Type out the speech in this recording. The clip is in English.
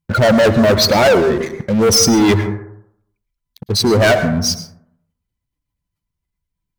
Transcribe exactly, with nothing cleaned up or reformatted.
call Mark Mark's diary, and we'll see, we'll see what happens.